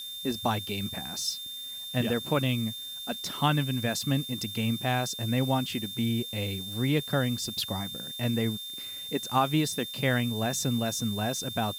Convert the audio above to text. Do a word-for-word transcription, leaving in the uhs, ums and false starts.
is buy Game Pass. And yeah. they're putting a ton of investment into Game Pass, and they want you to be a reoccurring subscriber. And they, it's obvious they're caring less and less and less about